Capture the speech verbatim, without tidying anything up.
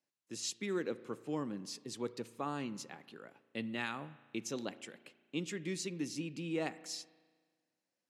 The spirit of performance is what defines Acura, and now it's electric. Introducing the Z D X.